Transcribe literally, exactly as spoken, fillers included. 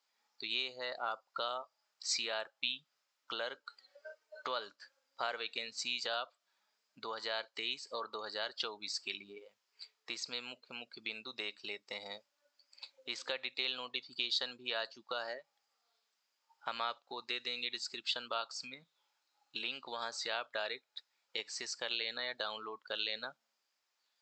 तो ये है आपका C R P clerk twelfth for vacancies of दो हज़ार तेईस और दो हज़ार चौबीस के लिए है। तो इसमें मुख्य मुख्य बिंदु देख लेते हैं। इसका डिटेल नोटिफिकेशन भी आ चुका है, हम आपको दे देंगे डिस्क्रिप्शन बॉक्स में लिंक, वहां से आप डायरेक्ट एक्सेस कर लेना या डाउनलोड कर लेना।